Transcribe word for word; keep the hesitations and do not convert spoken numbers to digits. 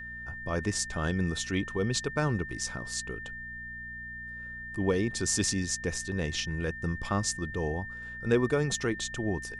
by this time in the street where Mister Bounderby's house stood. The way to Cissy's destination led them past the door, and they were going straight towards it.